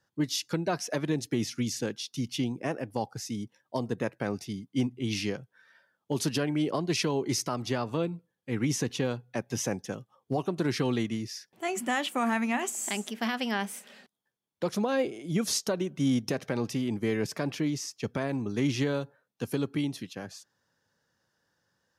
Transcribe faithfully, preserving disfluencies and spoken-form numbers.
which conducts evidence-based research, teaching, and advocacy on the death penalty in Asia. Also joining me on the show is Tam Jia Ven, a researcher at the Centre. Welcome to the show, ladies. Thanks, Dash, for having us. Thank you for having us. Doctor Mai, you've studied the death penalty in various countries, Japan, Malaysia, the Philippines, which has